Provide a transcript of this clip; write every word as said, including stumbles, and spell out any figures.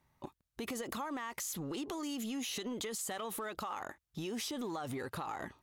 Because at CarMax, we believe you shouldn't just settle for a car. You should love your car.